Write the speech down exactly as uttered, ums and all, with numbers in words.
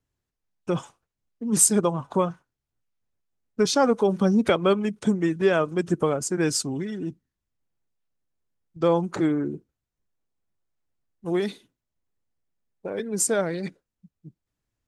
Donc, il me sert donc à quoi? Le chat de compagnie, quand même, il peut m'aider à me débarrasser des souris. Donc, euh, oui, ça, il ne sert à rien.